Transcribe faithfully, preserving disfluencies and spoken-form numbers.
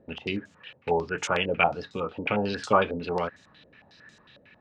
the tube or the train about this book and trying to describe him as a writer.